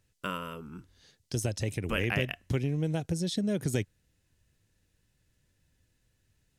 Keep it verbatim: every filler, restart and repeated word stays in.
Um, Does that take it away by I, putting him in that position though? Because like,